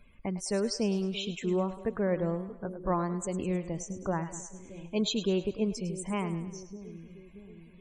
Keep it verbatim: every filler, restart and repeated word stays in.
And so saying, she drew off the girdle of bronze and iridescent glass, and she gave it into his hands.